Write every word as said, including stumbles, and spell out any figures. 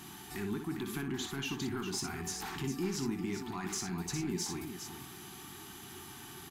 and Liquid Defender specialty herbicides can easily be applied simultaneously.